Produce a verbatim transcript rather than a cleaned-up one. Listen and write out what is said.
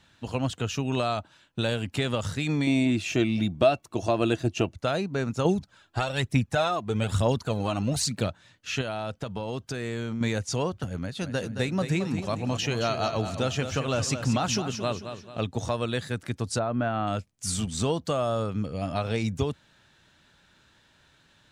בכל מה שקשור לה, להרכב הכימי של ליבת כוכב הלכת שבתאי, באמצעות הרטיטה, במרכאות כמובן המוסיקה שהטבעות אה, מייצרות. האמת שדי מדהים, מוכרח לומר שהעובדה שאפשר להסיק משהו בכלל על כוכב הלכת כתוצאה מהתזוזות, הרעידות